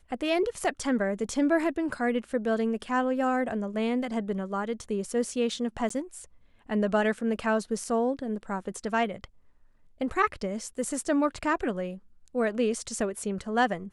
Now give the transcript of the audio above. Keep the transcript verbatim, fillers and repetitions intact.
At the end of September, the timber had been carted for building the cattle yard on the land that had been allotted to the Association of Peasants, and the butter from the cows was sold and the profits divided. In practice, the system worked capitally, or at least so it seemed to Levin.